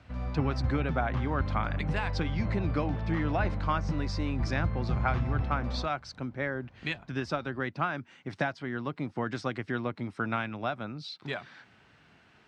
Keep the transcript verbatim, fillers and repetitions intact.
to what's good about your time. Exactly. So you can go through your life constantly seeing examples of how your time sucks compared yeah. to this other great time, if that's what you're looking for. Just like if you're looking for nine elevens. Yeah.